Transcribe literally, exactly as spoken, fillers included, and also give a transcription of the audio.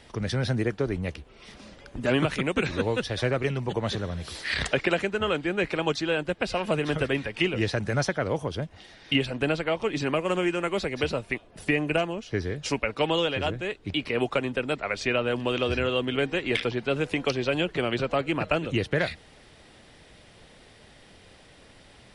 Conexiones en directo de Iñaki. Ya me imagino, pero... Y luego se, se ha ido abriendo un poco más el abanico. Es que la gente no lo entiende, es que la mochila de antes pesaba fácilmente veinte kilos. Y esa antena ha sacado ojos, ¿eh? Y esa antena ha sacado ojos, y sin embargo no me he visto una cosa que pesa cien gramos, sí, sí. súper cómodo, elegante, sí, sí. Y... y que busca en internet a ver si era de un modelo de enero de dos mil veinte, y esto sí te hace cinco o seis años que me habéis estado aquí matando. Y espera...